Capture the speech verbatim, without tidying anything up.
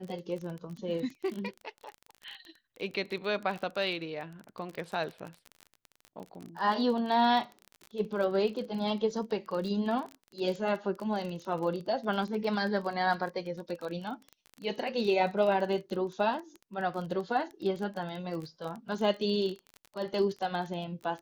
el queso, entonces ¿Y qué tipo de pasta pedirías? ¿Con qué salsas? ¿O con...? hay una que probé que tenía queso pecorino y esa fue como de mis favoritas. Bueno, no sé qué más le ponían aparte de queso pecorino. Y otra que llegué a probar de trufas, bueno, con trufas, y esa también me gustó. No sé a ti, ¿cuál te gusta más en pasta?